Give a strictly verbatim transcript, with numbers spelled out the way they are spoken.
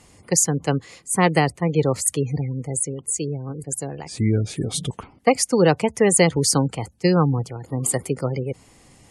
Köszöntöm Sardar Tagirovszky rendezőt. Szia, üdvözöllek! Szia, sziasztok! Textúra kétezer-huszonkettő a Magyar Nemzeti Galéria.